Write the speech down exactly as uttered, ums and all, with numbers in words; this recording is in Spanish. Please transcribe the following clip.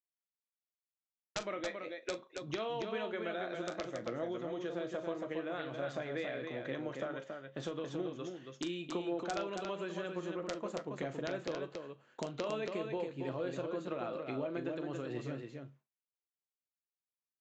No, pero que, pero que lo, lo, yo opino que en verdad eso está perfecto. A mí me gusta mucho esa, esa forma que ellos le dan, o sea, esa idea de cómo quieren mostrar esos dos mundos. Y como cada uno toma sus decisiones por sus propias cosas, porque al final de todo, con todo de que Bucky dejó de ser controlado, igualmente tomó su decisión.